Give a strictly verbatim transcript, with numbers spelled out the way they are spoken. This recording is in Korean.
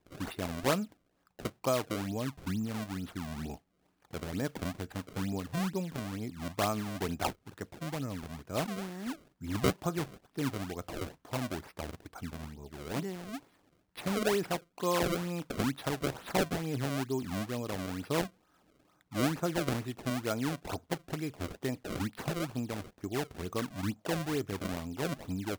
임시양관, 국가공무원 분명진술 의무, 그 다음에 검찰청 공무원 행동성명에 위반된다 이렇게 판단을 한 겁니다. 네. 위법하게 확보된 정보가 다 포함되어 있다 이렇게 판단한 거고요. 네. 최근의 사건 검찰과 수사방해 혐의도 인정을 하면서 윤석열 당시총장이 적법하게 개최된 검찰을 성장시키고 대검 인권부에 배분한 건 공개